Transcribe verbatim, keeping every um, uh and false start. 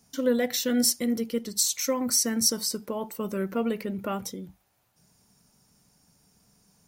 Presidential elections indicated strong sense of support for the Republican Party.